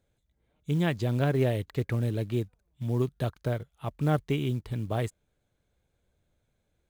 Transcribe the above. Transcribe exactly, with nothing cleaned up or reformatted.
ᱤᱧᱟᱹᱜ ᱡᱟᱸᱜᱟ ᱨᱮᱭᱟᱜ ᱮᱴᱠᱮᱴᱚᱬᱮ ᱞᱟᱹᱜᱤᱫ ᱢᱩᱲᱩᱫ ᱰᱟᱠᱛᱟᱨ ᱟᱯᱱᱟᱨᱛᱮ ᱤᱧ ᱴᱷᱮᱱ ᱵᱟᱭ